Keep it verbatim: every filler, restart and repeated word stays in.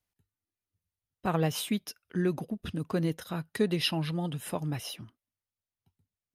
Par la suite, le groupe ne connaîtra que des changements de formation.